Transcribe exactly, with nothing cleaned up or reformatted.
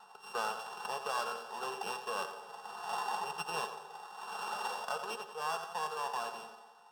son or daughter lay in bed. We begin. I believe in God the Father Almighty,